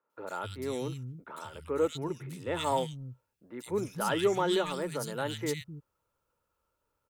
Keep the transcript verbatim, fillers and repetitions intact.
घरांत येवन घाण करत म्हूण भिल्लें हांव, देखून जाळयो मारल्यो हांवें जनेलांचेर.